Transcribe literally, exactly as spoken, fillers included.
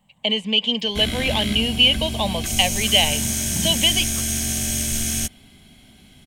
and is making delivery on new vehicles almost every day. So visit